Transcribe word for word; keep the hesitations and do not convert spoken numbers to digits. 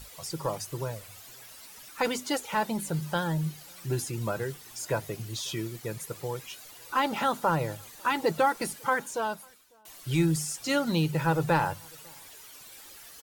across the way. "I was just having some fun," Lucy muttered, scuffing his shoe against the porch. "I'm Hellfire. I'm the darkest parts of—" "You still need to have a bath."